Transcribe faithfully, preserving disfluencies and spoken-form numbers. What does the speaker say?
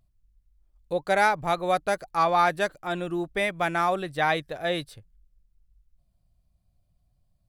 ओकरा भगवतक आवाजक अनुरूपेँ बनाओल जाइत अछि।